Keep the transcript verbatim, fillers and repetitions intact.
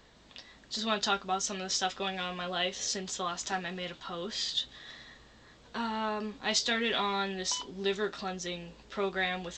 just want to talk about some of the stuff going on in my life since the last time I made a post. Um, I started on this liver cleansing program with